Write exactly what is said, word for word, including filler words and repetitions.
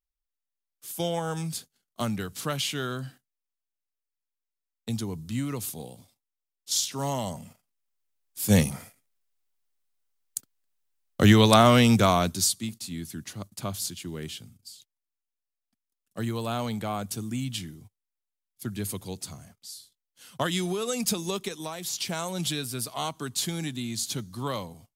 formed under pressure into a beautiful, strong thing. Are you allowing God to speak to you through tr- tough situations? Are you allowing God to lead you through difficult times? Are you willing to look at life's challenges as opportunities to grow